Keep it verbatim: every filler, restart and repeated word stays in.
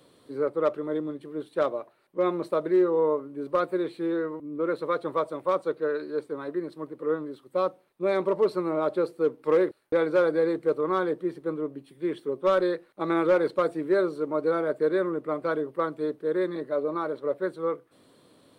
Legislatura Primăriei Municipiului Suceava. Vom stabili o dezbatere și doresc să facem față în față, că este mai bine, sunt multe probleme de discutat. Noi am propus în acest proiect realizarea de alei pietonale, piste pentru bicicliști, trotuare, amenajare spații verzi, modelarea terenului, plantare cu plante perene, gazonarea suprafețelor.